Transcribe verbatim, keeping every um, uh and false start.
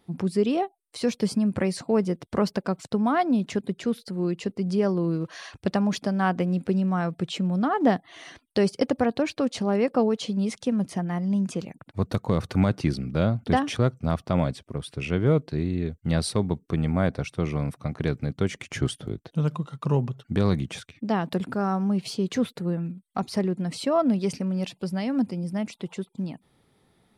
пузыре, все, что с ним происходит, просто как в тумане, что-то чувствую, что-то делаю, потому что надо, не понимаю, почему надо. То есть это про то, что у человека очень низкий эмоциональный интеллект. Вот такой автоматизм, да? То да. есть человек на автомате просто живет и не особо понимает, а что же он в конкретной точке чувствует. Это такой как робот. Биологический. Да, только мы все чувствуем абсолютно все, но если мы не распознаем, это не значит, что чувств нет.